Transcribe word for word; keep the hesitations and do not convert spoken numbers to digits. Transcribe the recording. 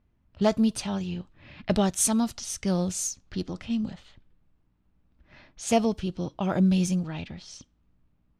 let me tell you about some of the skills people came with. Several people are amazing writers.